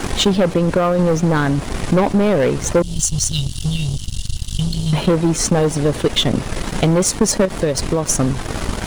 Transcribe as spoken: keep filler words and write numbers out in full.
She had been growing as none, not Mary, still heavy snows of affliction, and this was her first blossom.